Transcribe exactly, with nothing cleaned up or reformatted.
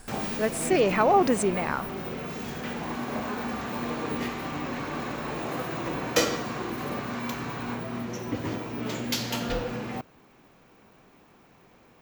Let's see, how old is he now?